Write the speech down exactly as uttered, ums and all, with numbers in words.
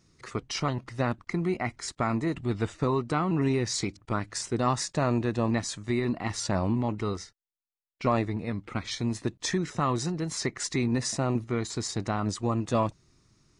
for trunk that can be expanded with the fold-down rear seatbacks that are standard on S V and S L models. Driving impressions: the two thousand sixteen Nissan Versa sedans one.